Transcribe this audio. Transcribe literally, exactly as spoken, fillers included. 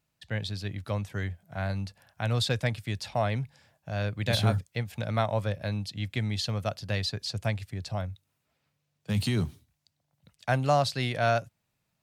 experiences that you've gone through, and and also thank you for your time. Uh, we don't sure. have infinite amount of it, and you've given me some of that today, so so thank you for your time. Thank you. And lastly, uh,